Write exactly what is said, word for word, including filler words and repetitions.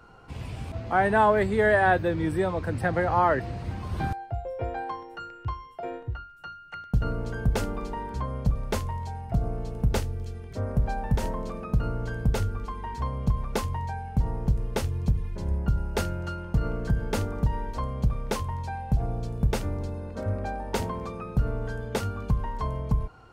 All right, now we're here at the Museum of Contemporary Art.